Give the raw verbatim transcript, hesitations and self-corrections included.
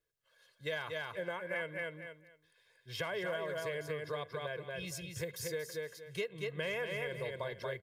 Yeah, yeah, and I, and, and, and, and Jair Alexander dropped that easy pick six, getting manhandled by Drake